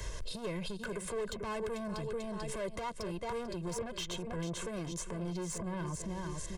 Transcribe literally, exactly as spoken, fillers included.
Here he could afford to buy brandy, for at that date brandy was much cheaper in France than it is now.